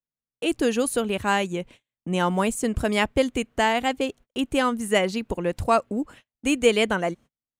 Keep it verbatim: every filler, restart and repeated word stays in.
est toujours sur les rails. Néanmoins, si une première pelletée de terre avait été envisagée pour le trois août, des délais dans la